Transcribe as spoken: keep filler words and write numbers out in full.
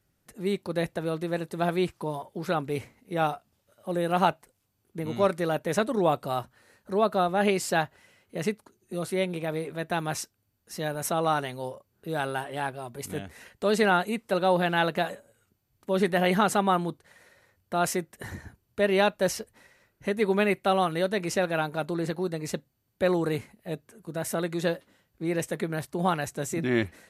viikkotehtäviä, oltiin vedetty vähän viikkoa useampi ja oli rahat niin kuin mm. kortilla, ettei saatu ruokaa. Ruokaa vähissä ja sitten jos jengi kävi vetämässä sieltä salaa niin kuin yöllä jääkaapista. Ne. Toisinaan itsellä kauhean nälkä, voisin tehdä ihan saman, mutta taas sitten periaatteessa heti kun menit taloon, niin jotenkin selkärankaan tuli se kuitenkin se peluri, että kun tässä oli kyse viidestäkymmenestä tuhannesta, sitten niin.